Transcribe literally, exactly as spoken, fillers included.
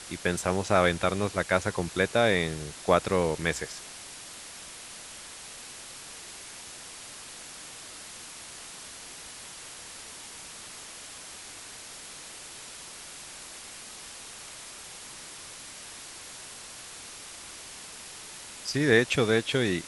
y pensamos aventarnos la casa completa en cuatro meses. Sí, de hecho, de hecho, y,